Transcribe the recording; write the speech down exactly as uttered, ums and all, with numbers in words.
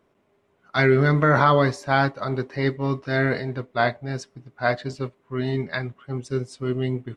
I remember how I sat on the table there in the blackness with the patches of green and crimson swimming before